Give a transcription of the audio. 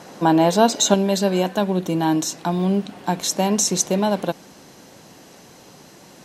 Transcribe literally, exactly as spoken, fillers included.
Les maneses són més aviat aglutinants, amb un extens sistema de preferència.